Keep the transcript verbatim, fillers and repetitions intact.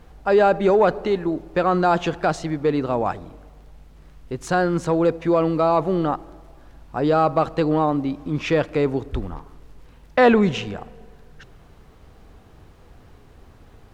Ayabi ho attelu per andare a cercarsi più belli travagli. E senza voler più allungare la funa, aia bartegunandi in cerca di fortuna. E Luigia.